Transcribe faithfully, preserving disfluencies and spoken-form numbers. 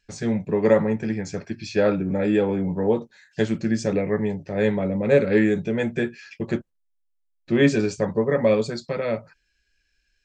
hace un programa de inteligencia artificial, de una I A o de un robot, es utilizar la herramienta de mala manera. Evidentemente, lo que tú dices, están programados es para